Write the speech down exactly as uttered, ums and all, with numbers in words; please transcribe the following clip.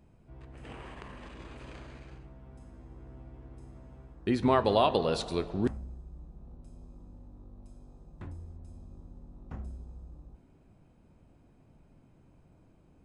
These marble obelisks look really...